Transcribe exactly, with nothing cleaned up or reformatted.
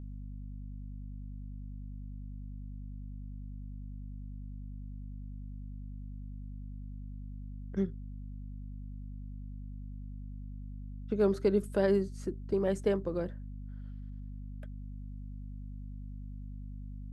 Hum. Digamos que ele faz tem mais tempo agora.